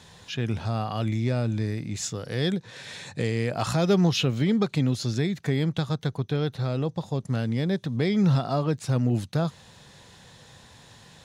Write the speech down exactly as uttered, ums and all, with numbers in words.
של העלייה לישראל. אחד המושבים בכינוס הזה התקיים תחת הכותרת הלא פחות מעניינת, בין הארץ המובטח